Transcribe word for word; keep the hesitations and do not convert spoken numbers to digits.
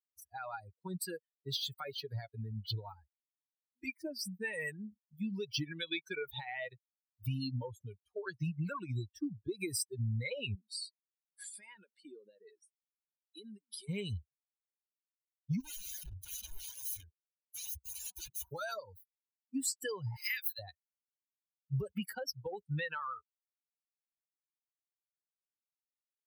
ally Quinta. This fight should have happened in July. Because then you legitimately could have had the most notorious, the, literally the two biggest names, fan appeal that is, in the game. You have twelve. You still have that. But because both men are